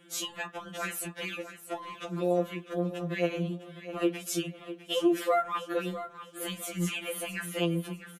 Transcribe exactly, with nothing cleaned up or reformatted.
Tinha bom dois empregos, move ponto B R, repetir, informa, sem cedilha, sem acento.